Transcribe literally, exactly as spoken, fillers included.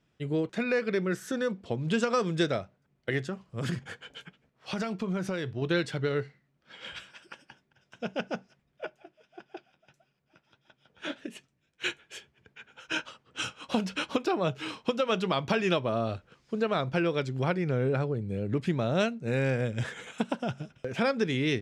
이거 텔레그램을 쓰는 범죄자가 문제다. 알겠죠? 화장품 회사의 모델 차별. 혼자, 혼자만 혼자만 좀 안 팔리나 봐. 혼자만 안 팔려가지고 할인을 하고 있네요. 루피만. 예. 사람들이